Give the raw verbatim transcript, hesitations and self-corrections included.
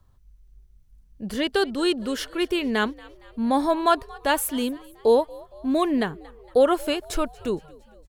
ধৃত দুই দুষ্কৃতীর নাম মহম্মদ তাসলিম ও মুন্না ওরফে ছোট্টু